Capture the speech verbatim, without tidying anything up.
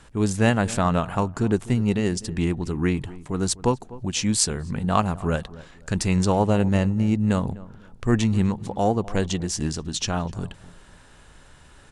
It was then I found out how good a thing it is to be able to read, for this book, which you, sir, may not have read, contains all that a man need know, purging him of all the prejudices of his childhood.